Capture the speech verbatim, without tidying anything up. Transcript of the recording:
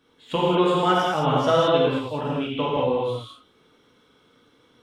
Son los más avanzados de los ornitópodos.